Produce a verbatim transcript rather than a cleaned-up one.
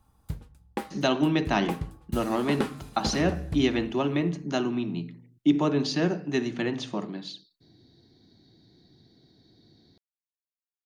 D'algun metall, normalment acer i eventualment d'alumini, i poden ser de diferents formes.